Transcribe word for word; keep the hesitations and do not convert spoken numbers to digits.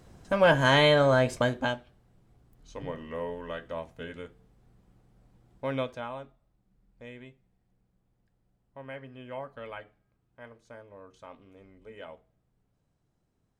Someone high and like SpongeBob. Someone low like Darth Vader. Or no talent, maybe. Or maybe New Yorker like Adam Sandler or something in Leo.